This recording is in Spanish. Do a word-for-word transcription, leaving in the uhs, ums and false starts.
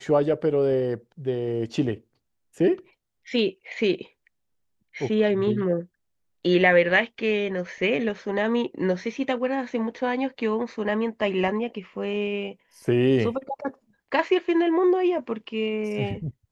Ushuaia, pero de, de Chile. ¿Sí? Sí, sí, sí, ahí Ok. mismo. Y la verdad es que, no sé, los tsunamis, no sé si te acuerdas, hace muchos años que hubo un tsunami en Tailandia que fue Sí, súper cata- casi el fin del mundo allá, porque sí.